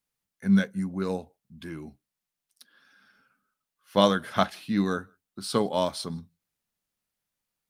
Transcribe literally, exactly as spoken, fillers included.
and that you will do. Father God, you are so awesome.